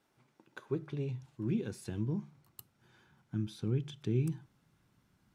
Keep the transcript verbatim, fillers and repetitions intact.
quickly reassemble. I'm sorry, today